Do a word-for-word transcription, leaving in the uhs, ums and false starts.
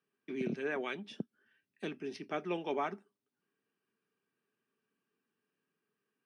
civil de deu anys, el Principat longobard